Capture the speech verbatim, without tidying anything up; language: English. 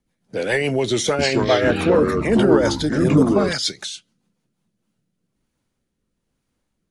The name was assigned by a clerk interested in the classics.